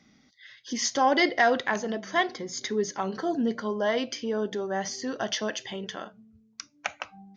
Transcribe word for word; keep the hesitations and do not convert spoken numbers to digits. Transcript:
He started out as an apprentice to his uncle Nicolae Teodorescu, a church painter.